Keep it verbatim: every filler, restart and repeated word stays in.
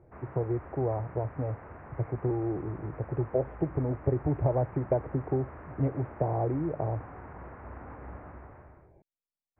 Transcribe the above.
sovietsku a vlastne takú tú, takú tú postupnú pripútavaciu taktiku neustáli a